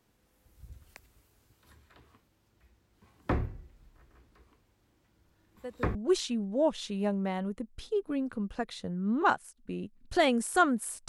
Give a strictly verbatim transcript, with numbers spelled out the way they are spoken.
That the wishy-washy young man with the pea-green complexion must be playing some